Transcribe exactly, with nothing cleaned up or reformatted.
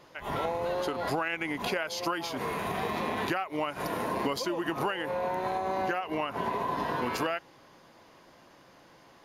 to the branding and castration. Got one. Gonna see if we can bring it. Got one. Gonna drag.